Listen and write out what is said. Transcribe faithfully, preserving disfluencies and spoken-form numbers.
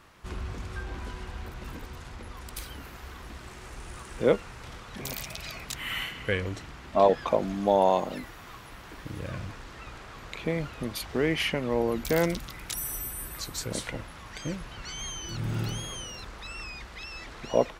Yep. Failed. Oh, come on. Yeah. Okay, inspiration, roll again. Successful. Okay. okay. Locked.